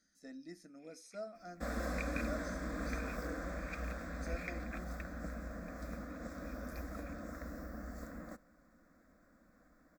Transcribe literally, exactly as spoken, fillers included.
Tallit n wass-a anda tamaynut.